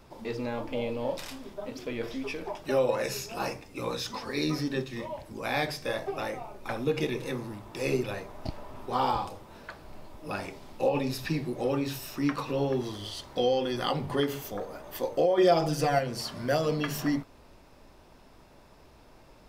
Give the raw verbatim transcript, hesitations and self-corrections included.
is now paying off and for your future? Yo, it's like, yo, it's crazy that you, you asked that. Like, I look at it every day, like, wow. Like, all these people, all these free clothes, all these, I'm grateful for, for all y'all designers mailing me free